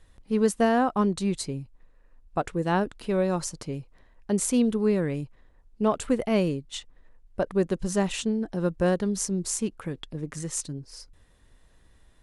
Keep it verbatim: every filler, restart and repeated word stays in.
He was there on duty, but without curiosity, and seemed weary, not with age, but with the possession of a burdensome secret of existence.